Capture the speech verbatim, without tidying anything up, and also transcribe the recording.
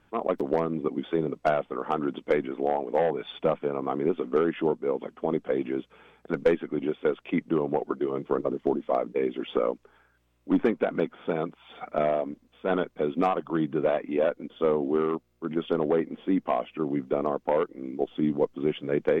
not like the ones that we've seen in the past that are hundreds of pages long with all this stuff in them. I mean, this is a very short bill, it's like twenty pages, and it basically just says keep doing what we're doing for another forty-five days or so. We think that makes sense. Um, Senate has not agreed to that yet, and so we're we're just in a wait-and-see posture. We've done our part, and we'll see what position they take.